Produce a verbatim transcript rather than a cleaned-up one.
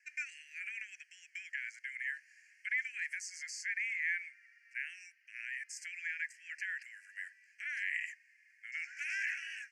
I don't know what the Bull and Bill guys are doing here. But either way, this is a city, and now uh, it's totally unexplored territory from here. Hey! No, no, no, no.